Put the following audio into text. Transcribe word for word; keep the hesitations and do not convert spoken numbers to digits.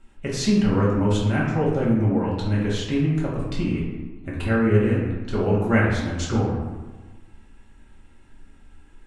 It seemed to her the most natural thing in the world to make a steaming cup of tea and carry it in to old Grannis next door.